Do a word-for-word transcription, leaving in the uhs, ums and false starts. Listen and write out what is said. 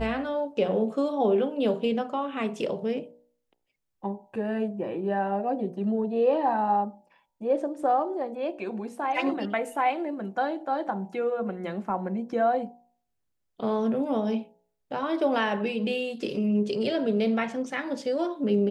giá nó kiểu khứ hồi lúc nhiều khi nó có hai triệu ấy. Ok, vậy ờ, có gì chị mua vé ờ, vé sớm sớm nha, vé kiểu buổi sáng á, Anh mình bay sáng để mình tới tới tầm trưa mình nhận phòng mình đi chơi. ờ đúng rồi, đó nói chung là bị đi chị chị nghĩ là mình nên bay sáng sáng một xíu á, mình